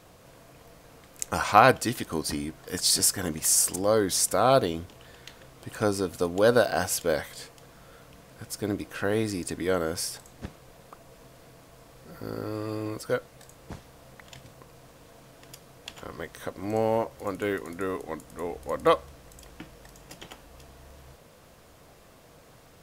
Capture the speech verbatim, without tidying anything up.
a hard difficulty. It's just going to be slow starting because of the weather aspect. It's going to be crazy, to be honest. Uh, let's go. I'll make a couple more. One, do, one, do, one, do, one, do.